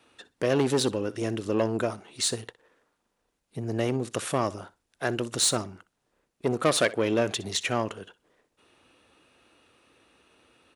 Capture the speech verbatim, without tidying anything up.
barely visible at the end of the long gun, he said, "In the name of the Father and of the Son," in the Cossack way learnt in his childhood.